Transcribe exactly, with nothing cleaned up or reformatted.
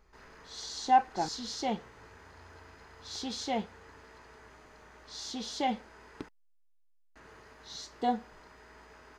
şapka, şişe, şişe, şişe, ştı,